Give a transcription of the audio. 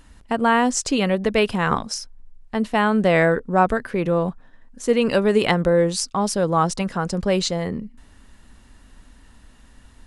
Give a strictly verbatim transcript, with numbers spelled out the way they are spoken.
At last he entered the bakehouse, and found there Robert Creedle, sitting over the embers, also lost in contemplation.